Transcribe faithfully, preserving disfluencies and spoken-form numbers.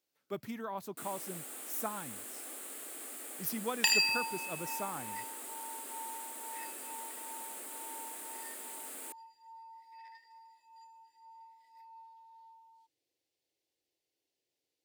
But Peter also calls them signs. You see, what is the purpose of a sign?